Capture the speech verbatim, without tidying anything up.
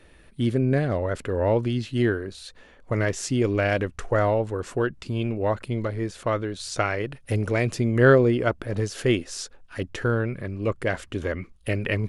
Even now, after all these years, when I see a lad of twelve or fourteen walking by his father's side and glancing merrily up at his face, I turn and look after them, and am